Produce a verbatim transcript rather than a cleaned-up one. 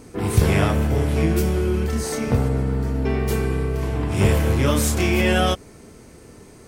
It's here for you to see if you're still